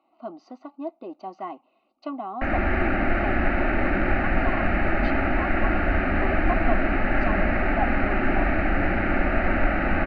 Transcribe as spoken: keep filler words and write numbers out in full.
phẩm xuất sắc nhất để trao giải, trong đó giải thưởng dành cho tác giả chuyên phát với tác phẩm trong thời đại bốn mươi lăm.